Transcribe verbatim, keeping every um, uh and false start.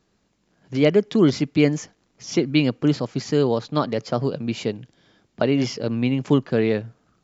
the other two recipients said being a police officer was not their childhood ambition but it is a meaningful career